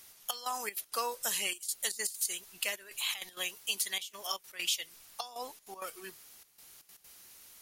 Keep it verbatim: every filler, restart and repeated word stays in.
along with Go Ahead's existing Gatwick Handling International operation, all were rebranded.